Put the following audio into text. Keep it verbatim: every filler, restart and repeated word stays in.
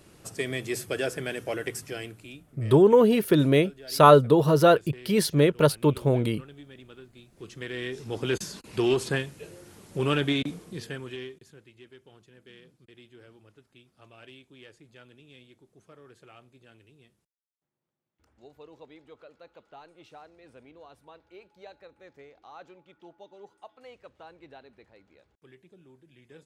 में जिस वजह से मैंने पॉलिटिक्स ज्वाइन की। दोनों ही फिल्में साल दो हज़ार इक्कीस में प्रस्तुत होंगी। उन्होंने भी मेरी मदद की, कुछ मेरे मुखलिस दोस्त हैं, उन्होंने भी इसमें मुझे इस नतीजे पे पहुंचने पे मेरी जो है वो मदद की। हमारी कोई ऐसी जंग नहीं है, ये कोई कुफर और इस्लाम की जंग नहीं है। वो फरूख हबीब जो कल तक कप्तान की शान में जमीन व आसमान एक किया करते थे, आज उनकी तोपों का रुख अपने ही कप्तान की जानिब दिखाई दिया। Political leaders